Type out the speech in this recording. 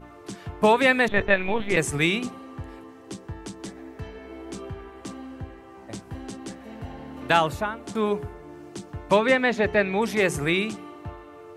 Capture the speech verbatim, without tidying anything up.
Povieme, že ten muž je zlý. Dal šancu. Povieme, že ten muž je zlý.